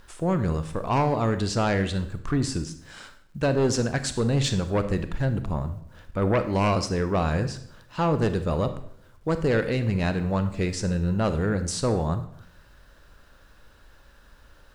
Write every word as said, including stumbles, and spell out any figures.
formula for all our desires and caprices, that is, an explanation of what they depend upon, by what laws they arise, how they develop, what they are aiming at in one case and in another, and so on.